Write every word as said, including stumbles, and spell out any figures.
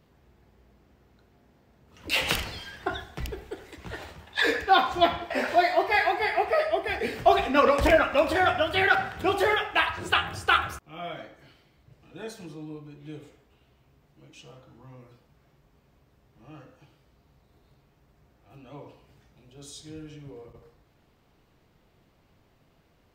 Wait, wait, okay, okay, okay, okay, okay. No, don't tear it up, don't tear it up, don't tear it up, don't tear it up. Nah, stop, stop. All right, now this one's a little bit different. Make sure I can run. All right. I know, I'm just as scared as you are.